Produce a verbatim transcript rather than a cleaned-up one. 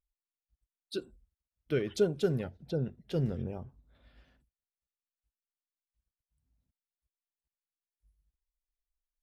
正对正正量正正能量。